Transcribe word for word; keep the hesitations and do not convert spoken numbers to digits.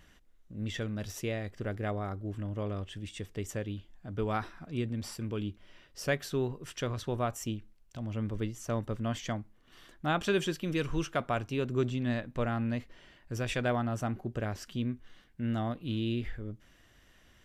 Michelle Mercier, która grała główną rolę oczywiście w tej serii, była jednym z symboli seksu w Czechosłowacji, to możemy powiedzieć z całą pewnością. No a przede wszystkim wierchuszka partii od godziny porannych zasiadała na Zamku Praskim, no i